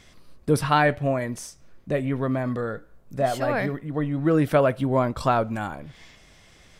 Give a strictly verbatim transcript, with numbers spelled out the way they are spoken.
those high points that you remember that sure. like you, where you really felt like you were on cloud nine.